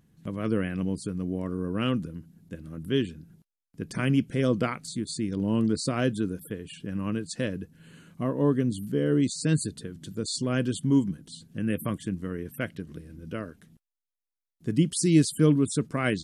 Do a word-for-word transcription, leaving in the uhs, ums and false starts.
of other animals in the water around them than on vision. The tiny pale dots you see along the sides of the fish and on its head are organs very sensitive to the slightest movements, and they function very effectively in the dark. The deep sea is filled with surprises